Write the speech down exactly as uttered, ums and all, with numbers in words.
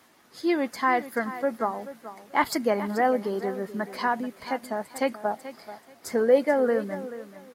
He retired from football after getting relegated with Maccabi Petah Tikva to Liga Leumit.